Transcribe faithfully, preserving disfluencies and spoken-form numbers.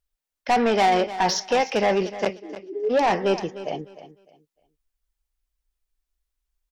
Kamera askeak erabiltzeko modurik ageri zen.